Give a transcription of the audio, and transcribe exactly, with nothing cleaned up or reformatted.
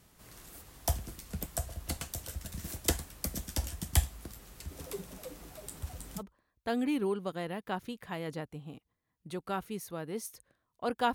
تنگڑی role وغیرہ کافی کھایا جاتے ہیں جو کافی سوادسٹ اور کافی